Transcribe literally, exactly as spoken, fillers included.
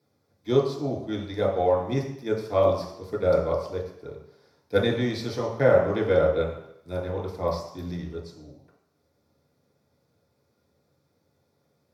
Guds oskyldiga barn mitt i ett falskt och fördärvat släkte, där ni lyser som stjärnor i världen när ni håller fast vid livets ord.